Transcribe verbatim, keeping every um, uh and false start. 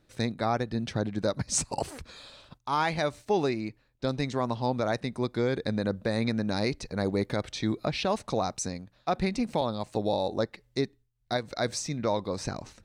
Thank God I didn't try to do that myself. I have fully done things around the home that I think look good, and then a bang in the night, and I wake up to a shelf collapsing, a painting falling off the wall. Like it, I've I've seen it all go south.